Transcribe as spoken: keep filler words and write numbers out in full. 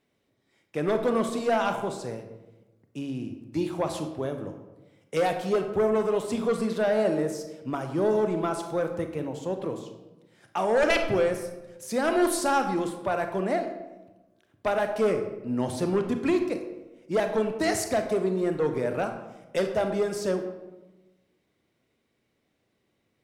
que no conocía a José, y dijo a su pueblo: he aquí el pueblo de los hijos de Israel es mayor y más fuerte que nosotros. Ahora pues, seamos sabios para con él, para que no se multiplique. Y acontezca que viniendo guerra, él también se